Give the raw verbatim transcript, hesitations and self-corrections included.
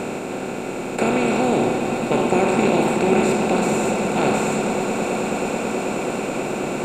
Coming home, a party of tourists pass us.